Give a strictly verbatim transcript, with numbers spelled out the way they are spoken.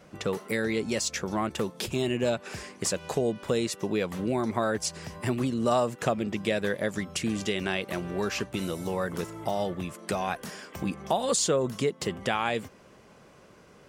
area. Yes, Toronto, Canada. It's a cold place, but we have warm hearts, and we love coming together every Tuesday night and worshiping the Lord with all we've got. We also get to dive